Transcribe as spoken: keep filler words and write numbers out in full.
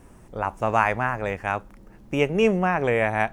หลับสบายมากเลยครับเตียงนิ่มมากเลยฮะ